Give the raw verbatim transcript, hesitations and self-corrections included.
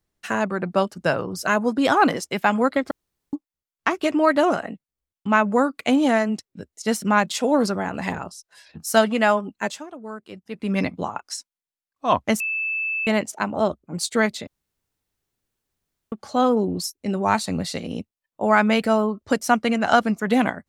hybrid of both of those. I will be honest. If I'm working from home, I get more done. My work and just my chores around the house. So, you know, I try to work in fifty minute blocks. Oh. And minutes I'm up, I'm stretching. Clothes in the washing machine, or I may go put something in the oven for dinner.